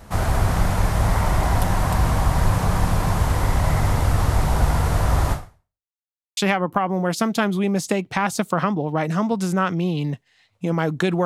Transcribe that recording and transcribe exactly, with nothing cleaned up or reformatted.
Have a problem where sometimes we mistake passive for humble, right? Humble does not mean, you know, my good work